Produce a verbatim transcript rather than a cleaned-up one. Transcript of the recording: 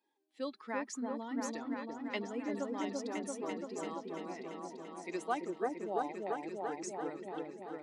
filled cracks in the limestone, and later the limestone slowly dissolved away. It is like a brick wall that exploded.